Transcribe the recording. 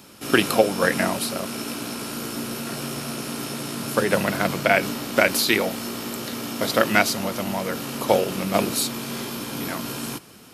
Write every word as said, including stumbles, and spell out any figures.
pretty cold right now, so I'm afraid I'm going to have a bad bad seal if I start messing with them while they're cold and the metal's